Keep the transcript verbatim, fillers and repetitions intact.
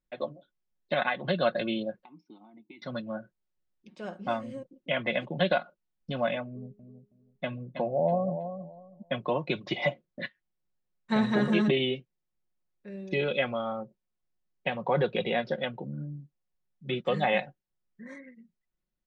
Ai cũng chắc là ai cũng thích rồi, tại vì tắm sửa này kia cho mình mà. Chuẩn. Vâng, em thì em cũng thích ạ, nhưng mà em em cố em cố kiềm chế. Em cũng ít đi, chứ Ừ. em mà em mà có điều kiện thì em chắc em cũng đi tối ngày ạ.